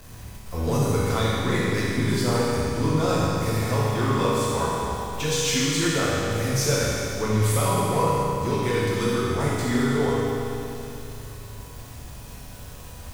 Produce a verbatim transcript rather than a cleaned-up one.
A one-of-a-kind ring that you designed in Blue Nile can help your love sparkle. Just choose your diamond and set it. When you found one, you'll get it delivered right to your door.